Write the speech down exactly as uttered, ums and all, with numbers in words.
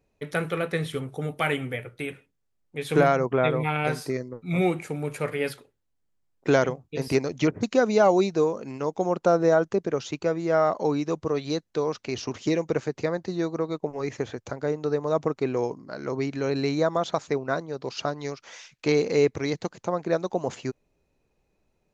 tanto la atención como para invertir. Eso me Claro, parece claro, más entiendo. mucho, mucho riesgo. Claro, Es, entiendo. Yo sí que había oído, no como Horta de Arte, pero sí que había oído proyectos que surgieron, pero efectivamente yo creo que, como dices, se están cayendo de moda porque lo, lo vi, lo leía más hace un año, dos años, que eh, proyectos que estaban creando como ciudades